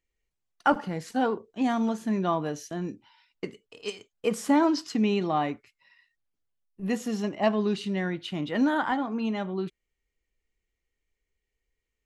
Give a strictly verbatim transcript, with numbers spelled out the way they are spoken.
Okay, so yeah, I'm listening to all this, and it it, it sounds to me like this is an evolutionary change. And not, I don't mean evolution